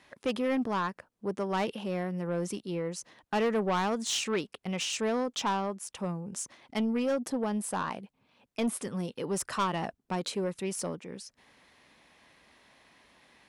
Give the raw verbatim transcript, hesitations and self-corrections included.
figure in black, with the light hair and the rosy ears, uttered a wild shriek in a shrill child's tones, and reeled to one side. Instantly it was caught up by two or three soldiers.